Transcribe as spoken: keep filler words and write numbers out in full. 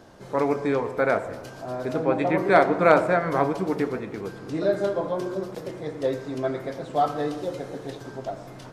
परवर्ती अवस्था आसे किंतु पॉजिटिव टे आगुतर आसे आमे भाबुछु गोटे पॉजिटिव अछि जिला सर बर्तमान केते केस जाईची माने केते स्वाब जाईची और केते टेस्ट रिपोर्ट आसे